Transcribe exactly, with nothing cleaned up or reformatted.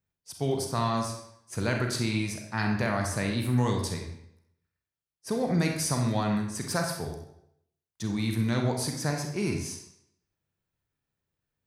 sports stars, celebrities, and dare I say, even royalty. So what makes someone successful? Do we even know what success is?